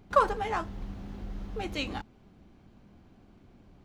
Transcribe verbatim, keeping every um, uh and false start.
เขาจะไม่รักไม่จริงอะ